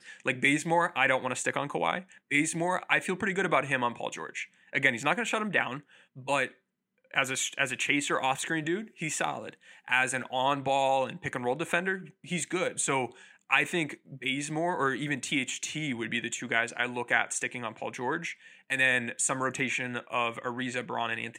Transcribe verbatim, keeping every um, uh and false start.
Like Bazemore, I don't want to stick on Kawhi. Bazemore, I feel pretty good about him on Paul George. Again, he's not going to shut him down, but as a, as a chaser off-screen dude, he's solid. As an on-ball and pick-and-roll defender, he's good. So I think Bazemore or even T H T would be the two guys I look at sticking on Paul George. And then some rotation of Ariza, Braun, and Anthony